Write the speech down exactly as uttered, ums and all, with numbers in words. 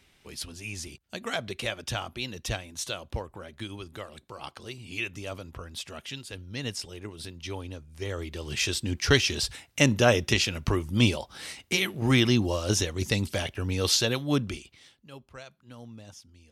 Choice was easy. I grabbed a cavatappi, an Italian-style pork ragu with garlic broccoli, heated the oven per instructions, and minutes later was enjoying a very delicious, nutritious, and dietitian-approved meal. It really was everything Factor Meals said it would be. No prep, no mess meal.